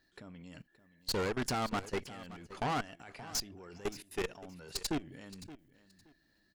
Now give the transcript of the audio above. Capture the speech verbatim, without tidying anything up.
coming in. So every time I take in a new client, I kind of see where they fit on this too. And